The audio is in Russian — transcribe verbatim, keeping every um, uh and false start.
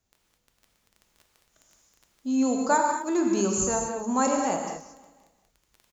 юка влюбился в маринет